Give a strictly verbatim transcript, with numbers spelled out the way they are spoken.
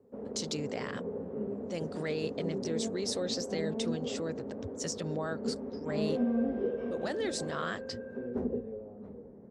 to do that, then great. And if there's resources there to ensure that the system works, great. But when there's not,